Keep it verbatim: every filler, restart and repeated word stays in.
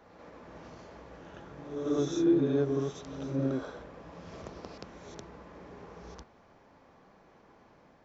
Василия Грустных.